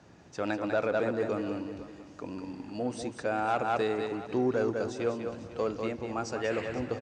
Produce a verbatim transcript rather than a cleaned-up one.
Se van a encontrar de repente con, con música, arte, cultura, educación, todo el tiempo, más allá de los puntos